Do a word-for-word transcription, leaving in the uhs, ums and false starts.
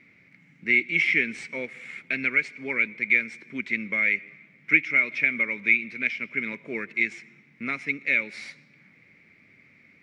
The issuance of an arrest warrant against Putin by pre-trial chamber of the International Criminal Court is nothing else